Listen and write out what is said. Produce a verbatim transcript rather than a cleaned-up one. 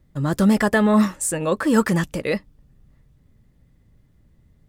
まとめ方もすごく良くなってる。